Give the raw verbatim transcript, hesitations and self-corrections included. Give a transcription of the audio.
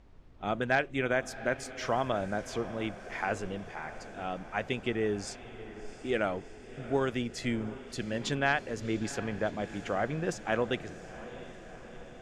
Um, and that, you know, that's that's trauma, and that certainly has an impact. Um, I think it is, you know, worthy to to mention that as maybe something that might be driving this. I don't think it's